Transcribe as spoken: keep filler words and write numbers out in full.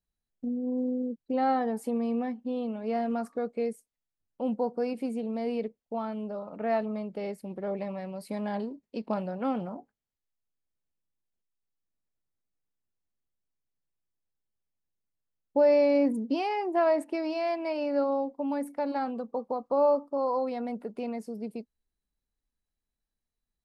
Mm, claro, sí me imagino. Y además creo que es un poco difícil medir cuándo realmente es un problema emocional y cuándo no, ¿no? Pues bien, sabes que bien, he ido como escalando poco a poco. Obviamente tiene sus dificultades